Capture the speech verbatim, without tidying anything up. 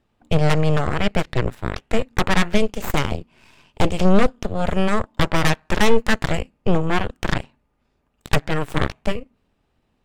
il La minore per pianoforte, opera ventisei, ed il Notturno, opera trentatré, numero tre. Al pianoforte